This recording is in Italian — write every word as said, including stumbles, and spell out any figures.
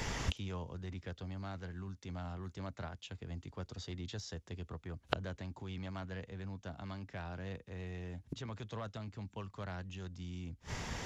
che io ho dedicato a mia madre, l'ultima, l'ultima traccia, che è ventiquattro sei diciassette, che è proprio la data in cui mia madre è venuta a mancare. E diciamo che ho trovato anche un po' il coraggio di